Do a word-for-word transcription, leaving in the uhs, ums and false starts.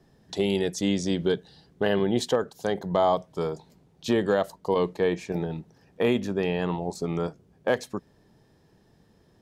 It's easy, but man, when you start to think about the geographical location and age of the animals and the expert